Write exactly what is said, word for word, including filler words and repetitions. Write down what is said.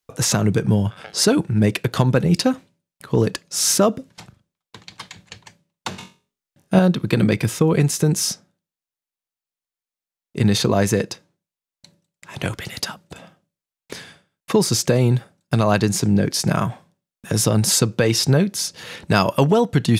the sound a bit more. So make a combinator, call it sub, and we're going to make a Thor instance, initialize it, and open it up. Full sustain, and I'll add in some notes now. There's on sub bass notes. Now, a well-produced